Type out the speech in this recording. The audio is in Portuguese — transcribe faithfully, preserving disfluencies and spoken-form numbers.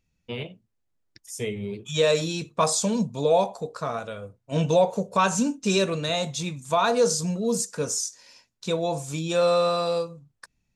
Hum, sim. E aí passou um bloco, cara, um bloco quase inteiro, né, de várias músicas que eu ouvia